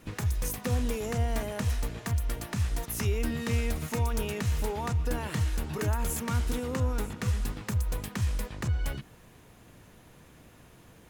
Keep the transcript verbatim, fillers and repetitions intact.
Сто лет в телефоне фото просмотрю.